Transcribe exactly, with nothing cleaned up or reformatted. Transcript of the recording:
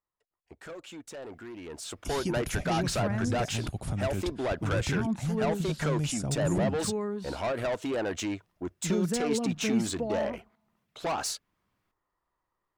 Co Q ten ingredients support nitric oxide production, healthy blood pressure, healthy Co Q ten levels, and heart-healthy energy with two tasty chews a day. Plus,